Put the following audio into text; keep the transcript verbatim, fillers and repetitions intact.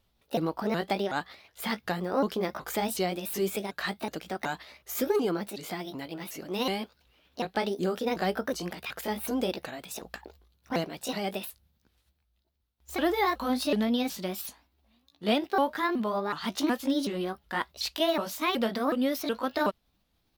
でもこの辺りはサッカーの大きな国際試合でスイスが勝った時とかすぐにお祭り騒ぎになりますよね。やっぱり陽気な外国人がたくさん住んでいるからでしょうか。小山千早です。それでは今週のニュースです。連邦官房ははちがつにじゅうよっか死刑を再度導入することを